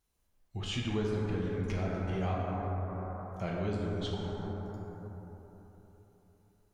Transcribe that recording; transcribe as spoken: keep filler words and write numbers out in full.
au sud-ouest de Kaliningrad et à à l'ouest de Moscou.